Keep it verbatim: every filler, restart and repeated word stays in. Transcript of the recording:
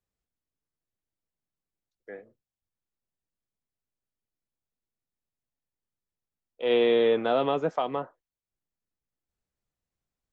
Ok. Eh, nada más de fama.